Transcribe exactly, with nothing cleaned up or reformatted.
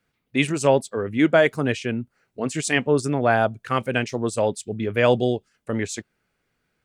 These results are reviewed by a clinician. Once your sample is in the lab, confidential results will be available from your